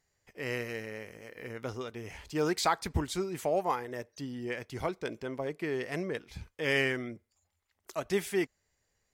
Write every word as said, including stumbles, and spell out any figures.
Øh, hvad hedder det? De havde ikke sagt til politiet i forvejen, at de, at de holdt den. Den var ikke øh, anmeldt. Øh, og det fik